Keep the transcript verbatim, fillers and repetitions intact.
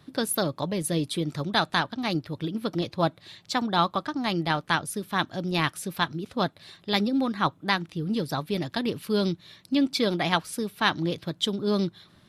Cơ sở có bề dày truyền thống đào tạo các ngành thuộc lĩnh vực nghệ thuật, trong đó có các ngành đào tạo sư phạm âm nhạc, sư phạm mỹ thuật là những môn học đang thiếu nhiều giáo viên ở các địa phương. Nhưng Trường Đại học Sư phạm Nghệ thuật Trung ương